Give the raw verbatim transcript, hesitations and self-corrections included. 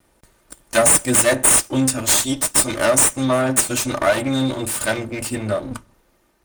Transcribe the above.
Das Gesetz unterschied zum ersten Mal zwischen eigenen und fremden Kindern.